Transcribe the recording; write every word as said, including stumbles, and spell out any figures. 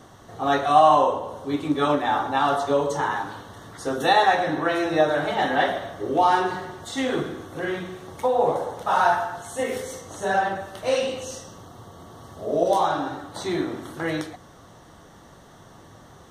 I'm like, oh, we can go now. Now it's go time. So then I can bring in the other hand, right? One, two, three, four, five, six, seven, eight. One, two, three.